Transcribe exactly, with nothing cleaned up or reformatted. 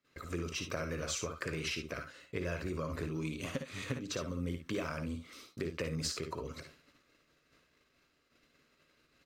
velocità della sua crescita e l'arrivo anche lui, diciamo, nei piani del tennis che conta.